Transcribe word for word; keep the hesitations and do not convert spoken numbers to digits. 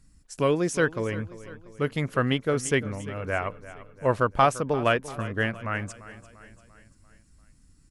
Slowly circling, looking for Miko's signal, no doubt, or for possible lights from Grant Mine's